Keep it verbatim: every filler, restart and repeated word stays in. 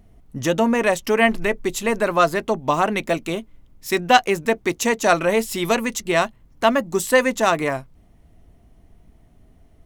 ਜਦੋਂ ਮੈਂ ਰੈਸਟੋਰੈਂਟ ਦੇ ਪਿਛਲੇ ਦਰਵਾਜ਼ੇ ਤੋਂ ਬਾਹਰ ਨਿਕਲ ਕੇ ਸਿੱਧਾ ਇਸ ਦੇ ਪਿੱਛੇ ਚੱਲ ਰਹੇ ਸੀਵਰ ਵਿੱਚ ਗਿਆ ਤਾਂ ਮੈਂ ਗੁੱਸੇ ਵਿੱਚ ਆ ਗਿਆ।